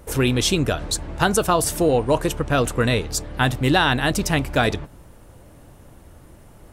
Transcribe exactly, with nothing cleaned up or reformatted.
three machine guns, Panzerfaust four rocket-propelled grenades, and Milan anti-tank guided